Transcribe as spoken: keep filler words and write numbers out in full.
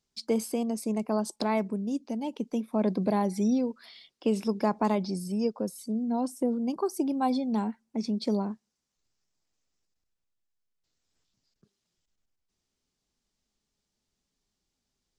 Descendo, assim, naquelas praia bonita, né, que tem fora do Brasil, aqueles lugar paradisíaco, assim, nossa, eu nem consigo imaginar a gente lá.